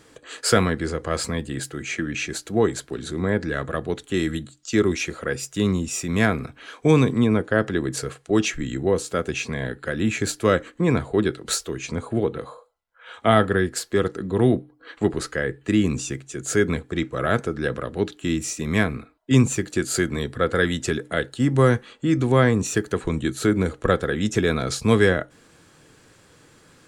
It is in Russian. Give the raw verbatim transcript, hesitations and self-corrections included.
Самое безопасное действующее вещество, используемое для обработки вегетирующих растений семян. Он не накапливается в почве, его остаточное количество не находят в сточных водах. Агроэксперт Групп выпускает три инсектицидных препарата для обработки семян. Инсектицидный протравитель Акиба и два инсектофунгицидных протравителя на основе